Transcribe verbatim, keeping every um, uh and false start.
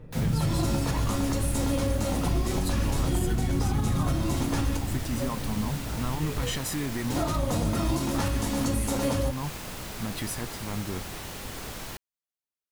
Prophétiser en ton nom. N'avons-nous pas chassé les démons? N'avons-nous pas fait en ton nom? Matthieu sept, vingt-deux.